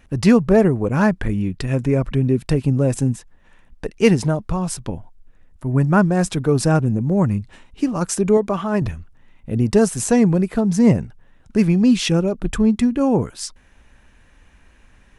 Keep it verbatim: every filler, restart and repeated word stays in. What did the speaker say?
A deal better would I pay you to have the opportunity of taking lessons, but it is not possible. For when my master goes out in the morning, he locks the door behind him, and he does the same when he comes in, leaving me shut up between two doors."